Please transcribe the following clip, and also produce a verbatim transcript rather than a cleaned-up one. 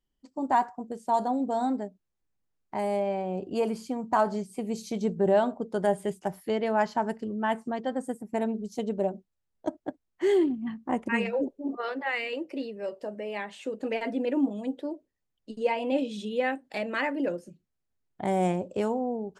contato com o pessoal da Umbanda. É, e eles tinham um tal de se vestir de branco toda sexta-feira. Eu achava aquilo máximo, mas toda sexta-feira eu me vestia de branco. Ai, a Umbanda é incrível, também acho, também admiro muito. E a energia é maravilhosa. É, eu,